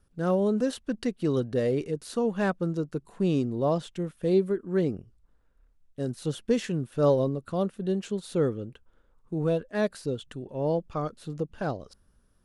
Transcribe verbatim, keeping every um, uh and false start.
Now on this particular day it so happened that the Queen lost her favourite ring, and suspicion fell on the confidential servant who had access to all parts of the palace.